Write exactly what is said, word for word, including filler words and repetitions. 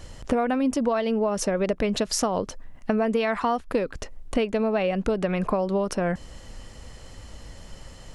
Throw them into boiling water with a pinch of salt, and when they are half cooked, take them away and put them in cold water.